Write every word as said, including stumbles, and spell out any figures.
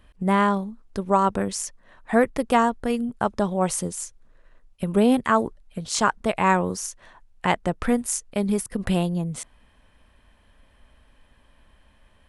Now the robbers heard the galloping of the horses, and ran out and shot their arrows at the prince and his companions.